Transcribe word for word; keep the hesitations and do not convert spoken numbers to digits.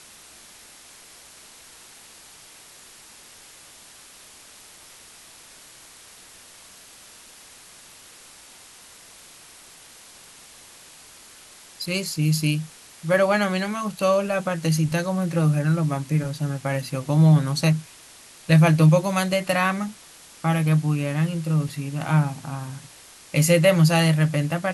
Sí, sí, sí. Pero bueno, a mí no me gustó la partecita como introdujeron los vampiros, o sea, me pareció como, no sé, le faltó un poco más de trama para que pudieran introducir a, a ese tema, o sea, de repente